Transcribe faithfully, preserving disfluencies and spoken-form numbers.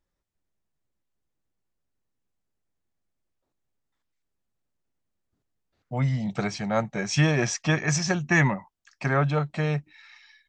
Uy, impresionante. Sí, es que ese es el tema. Creo yo que